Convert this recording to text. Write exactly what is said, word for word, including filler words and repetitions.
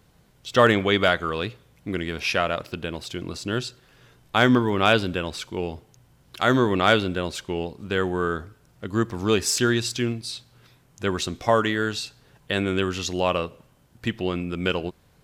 starting way back early. I'm going to give a shout out to the dental student listeners. I remember when I was in dental school, I remember when I was in dental school, there were a group of really serious students, there were some partiers, and then there was just a lot of people in the middle.